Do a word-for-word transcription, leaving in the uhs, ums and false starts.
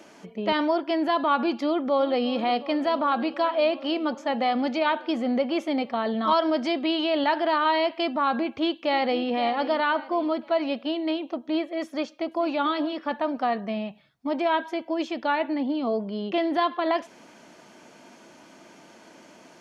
तैमूर, किंजा भाभी झूठ बोल रही है। किंजा भाभी का एक ही मकसद है, मुझे आपकी जिंदगी से निकालना, और मुझे भी ये लग रहा है कि भाभी ठीक कह रही है। अगर आपको मुझ पर यकीन नहीं तो प्लीज इस रिश्ते को यहाँ ही खत्म कर दें, मुझे आपसे कोई शिकायत नहीं होगी। किंजा पलक